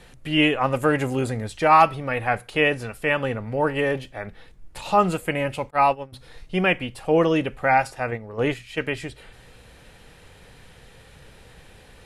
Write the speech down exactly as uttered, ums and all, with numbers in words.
be on the verge of losing his job. He might have kids and a family and a mortgage and tons of financial problems. He might be totally depressed, having relationship issues.